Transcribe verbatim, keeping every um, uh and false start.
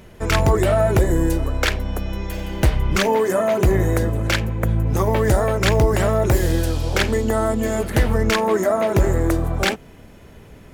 Know you're libre, know you're libre, know you're, know you're libre. У меня нет гривы, но я libre.